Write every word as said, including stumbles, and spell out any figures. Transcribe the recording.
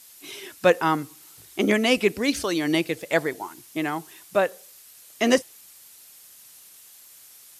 But, um, and you're naked briefly, you're naked for everyone, you know. But, and this,